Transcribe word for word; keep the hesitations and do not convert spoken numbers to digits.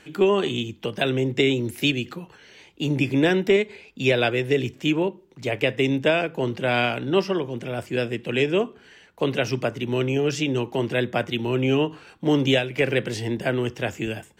y totalmente incívico, indignante y a la vez delictivo, ya que atenta contra no solo contra la ciudad de Toledo, contra su patrimonio, sino contra el patrimonio mundial que representa nuestra ciudad.